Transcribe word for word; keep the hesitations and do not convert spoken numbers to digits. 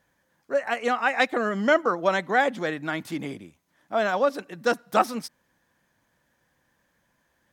I, you know, I, I can remember when I graduated in nineteen eighty. I mean, I wasn't, it doesn't